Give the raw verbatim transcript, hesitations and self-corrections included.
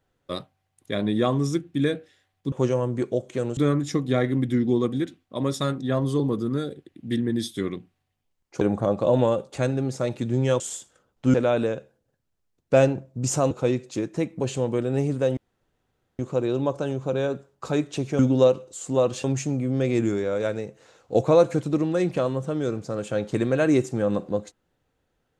Yani yalnızlık bile bu Kocaman bir okyanus. dönemde çok yaygın bir duygu olabilir. Ama sen yalnız olmadığını bilmeni istiyorum. Çorum kanka ama kendimi sanki dünya helale ben bir san kayıkçı tek başıma böyle nehirden yukarıya, ırmaktan yukarıya kayık çekiyorum. Duygular, sular şamışım gibime geliyor ya. Yani o kadar kötü durumdayım ki anlatamıyorum sana şu an. Kelimeler yetmiyor anlatmak için.